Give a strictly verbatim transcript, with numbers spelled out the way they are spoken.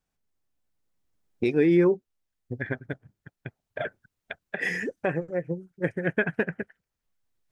Chị người yêu.